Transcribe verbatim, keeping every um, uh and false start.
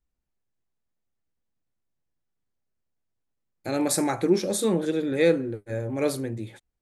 انا ما سمعتلوش اصلا غير اللي هي المرازمن دي.